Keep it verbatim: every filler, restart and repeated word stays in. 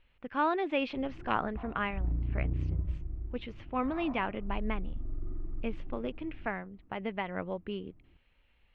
The colonization of Scotland from Ireland, for instance, which was formerly doubted by many, is fully confirmed by the Venerable Bede.